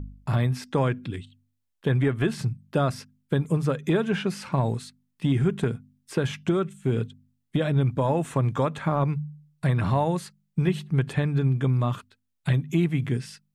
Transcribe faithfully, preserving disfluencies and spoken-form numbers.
eins deutlich: Wenn wir wissen, dass, wenn unser irdisches Haus, die Hütte, zerstört wird, wir einen Bau von Gott haben, ein Haus nicht mit Händen gemacht, ein ewiges,